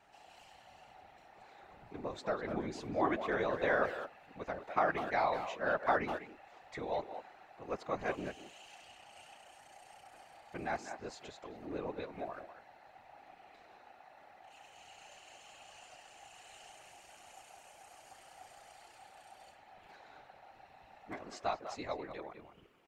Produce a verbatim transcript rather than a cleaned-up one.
We'll start removing some more material there with our parting gouge, or our parting tool. But let's go ahead and finesse this just a little bit more. All right, let's stop and see how we're doing.